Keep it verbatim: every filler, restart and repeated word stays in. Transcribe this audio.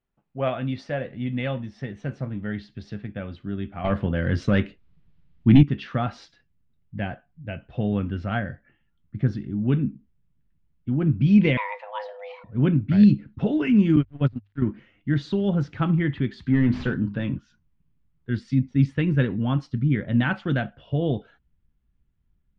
Well, and you said it, you nailed it, said something very specific that was really powerful there. It's like, we need to trust that, that pull and desire, because it wouldn't, it wouldn't be there if it wasn't real. It wouldn't be right. pulling you if it wasn't true. Your soul has come here to experience certain things. There's these things that it wants to be here. And that's where that pull,